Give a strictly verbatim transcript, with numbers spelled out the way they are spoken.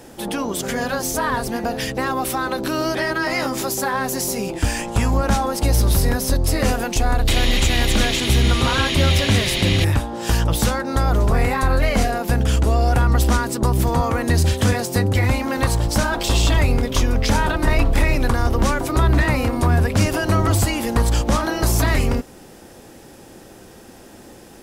To do was criticize me, but now I find a good and I emphasize it. See, you would always get so sensitive and try to turn your transgressions into my guilt and misdemeanor. I'm certain of the way I live and what I'm responsible for in this twisted game, and it's such a shame that you try to make pain another word for my name. Whether giving or receiving, it's one and the same.